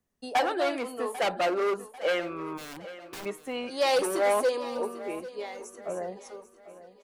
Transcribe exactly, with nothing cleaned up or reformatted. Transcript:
I don't know if it's still Sabalo's. Um, we still yeah, it's still the same. Okay, yeah, it's still the same. So